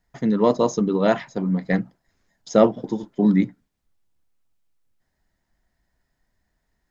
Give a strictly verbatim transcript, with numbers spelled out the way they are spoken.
ان الوقت اصلا بيتغير حسب المكان بسبب خطوط الطول دي.